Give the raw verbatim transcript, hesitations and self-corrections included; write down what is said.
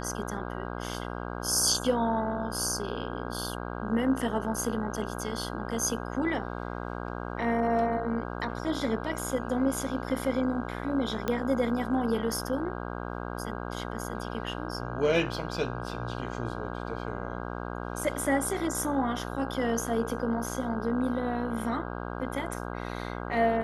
ce qui était un peu science et même faire avancer les mentalités. Donc assez cool. Euh, après, je dirais pas que c'est dans mes séries préférées non plus, mais j'ai regardé dernièrement Yellowstone. Ça, je sais pas si ça te dit quelque chose. Ouais, il me semble que ça, ça me dit quelque chose, ouais, tout à fait. Ouais. C'est, c'est assez récent, hein. Je crois que ça a été commencé en deux mille vingt, peut-être. Euh,